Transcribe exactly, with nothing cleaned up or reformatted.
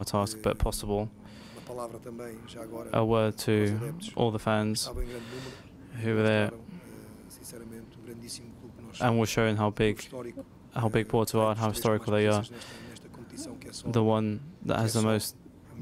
task, but possible. A word to all the fans who were there and were showing how big, how big Porto are and how historical they are. The one that has the most